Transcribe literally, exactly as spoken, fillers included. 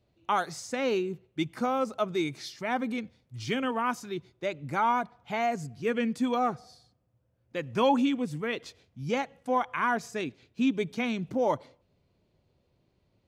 are saved because of the extravagant generosity that God has given to us. That though he was rich, yet for our sake he became poor.